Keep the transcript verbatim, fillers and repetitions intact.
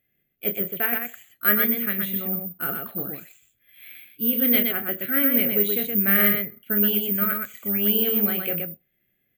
Its effects, unintentional, of course. Even if at the time it was just meant for me to not scream like a